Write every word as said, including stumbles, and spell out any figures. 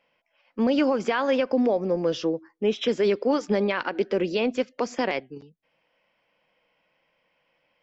Ми його взяли як умовну межу, нижче за яку знання абітурієнтів посередні.